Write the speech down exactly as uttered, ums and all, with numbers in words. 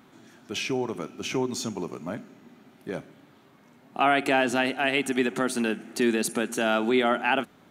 The short of it, the short and simple of it, mate. Yeah. All right, guys, I, I hate to be the person to do this, but uh, we are out of